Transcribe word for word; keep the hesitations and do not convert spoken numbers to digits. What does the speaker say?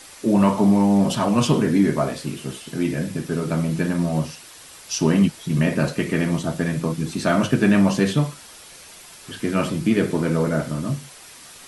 Uno como, o sea, uno sobrevive, vale, sí, eso es evidente, pero también tenemos sueños y metas que queremos hacer. Entonces, si sabemos que tenemos eso, pues que nos impide poder lograrlo, ¿no?